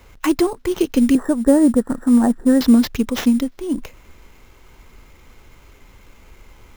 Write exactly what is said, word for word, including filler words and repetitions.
I don't think it can be so very different from life here as most people seem to think.